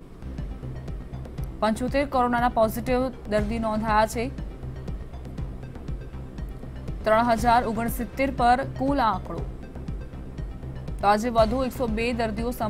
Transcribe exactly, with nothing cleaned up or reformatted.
પંચોતેર કોરોનાના પોઝિટિવ દર્દી નોંધાયા છે. ત્રણ હજાર ઓગણસિત્તેર પર કુલ આંકડો. તો આજે વધુ એકસો બે દર્દીઓ